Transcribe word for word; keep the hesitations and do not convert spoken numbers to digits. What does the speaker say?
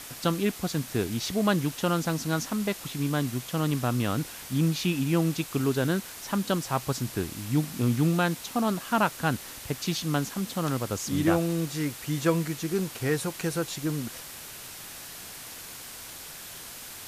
사 점 일 퍼센트, 이 십오만 육천 원 상승한 삼백구십이만 육천 원인 반면 임시 일용직 근로자는 삼 점 사 퍼센트, 육만 천 원 하락한 백칠십만 삼천 원을 받았습니다. 일용직, 비정규직은 계속해서 지금